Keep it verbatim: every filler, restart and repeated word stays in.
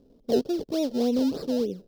I think there's one in three.